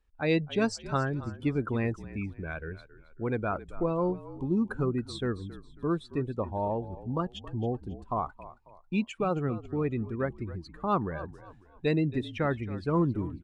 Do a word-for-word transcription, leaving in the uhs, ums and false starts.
I had just time to give a glance at these matters when about twelve blue-coated servants burst into the hall with much tumult and talk, each rather employed in directing his comrades than in discharging his own duty.